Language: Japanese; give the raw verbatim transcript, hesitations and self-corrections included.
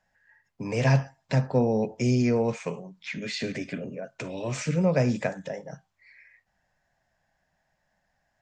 狙ったこう、栄養素を吸収できるにはどうするのがいいかみたいな。